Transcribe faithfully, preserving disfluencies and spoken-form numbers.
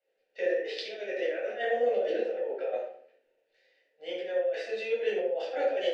手で引き上げてやらないものがいるだろうか。人間は羊よりもはるかに